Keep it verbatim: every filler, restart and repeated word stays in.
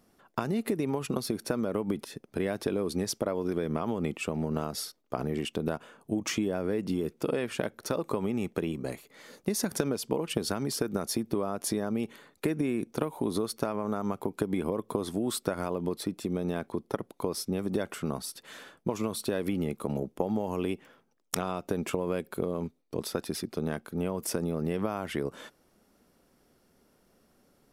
A niekedy možno si chceme robiť priateľov z nespravodlivej mamony, čomu nás Pán Ježiš teda učí a vedie. To je však celkom iný príbeh. Dnes sa chceme spoločne zamyslieť nad situáciami, kedy trochu zostáva nám ako keby horkosť v ústach alebo cítime nejakú trpkosť, nevďačnosť. Možno ste aj vy niekomu pomohli a ten človek v podstate si to nejak neocenil, nevážil.